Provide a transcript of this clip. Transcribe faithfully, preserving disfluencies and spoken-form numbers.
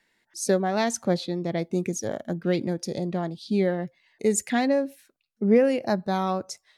So, my last question that I think is a, a great note to end on here is kind of really about